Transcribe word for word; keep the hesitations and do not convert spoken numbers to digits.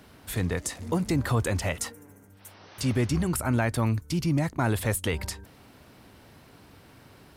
findet und den Code enthält. Die Bedienungsanleitung, die die Merkmale festlegt.